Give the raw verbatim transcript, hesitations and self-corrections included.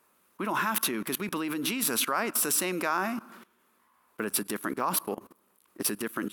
We don't have to because we believe in Jesus, right? It's the same guy, but it's a different gospel. It's a different